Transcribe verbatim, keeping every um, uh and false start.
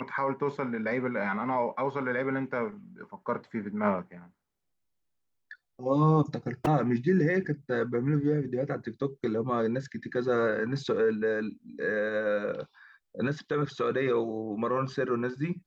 تحاول توصل للعيب اللي يعني انا اوصل للعيب اللي انت فكرت فيه في دماغك يعني. اه افتكرتها، مش دي اللي هي كانت بيعملوا فيها فيديوهات على التيك توك، اللي هم ناس كتير كذا، ناس ال- ال- آه، الناس اللي بتعمل في السعودية ومروان سر والناس دي.